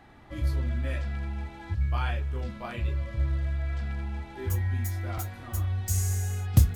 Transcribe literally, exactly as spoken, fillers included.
Beats on the net. Buy it, don't bite it. Bill Beats dot com.